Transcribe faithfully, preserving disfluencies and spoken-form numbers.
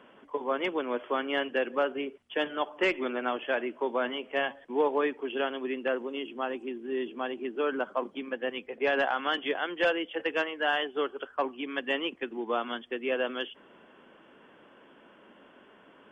کۆبانی بوون و توانیان دەربازی چەند نقطەیەک بوون لە ناو شاری کۆبانی کە بۆ هۆی کوژران و برینداربوونی ژمارەی ژمارەی زۆر لە خەڵکی مەدەنی کە دیارە ئامانجی ئەم جاری چەتەکانی داعش زۆرتر خەڵکی مەدەنی کردبوو بە ئامانج کە دیارە ئەمەش